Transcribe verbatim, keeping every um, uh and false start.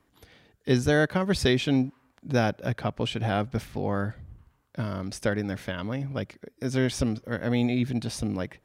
Is there a conversation that a couple should have before um, starting their family? Like, is there some, or I mean, even just some like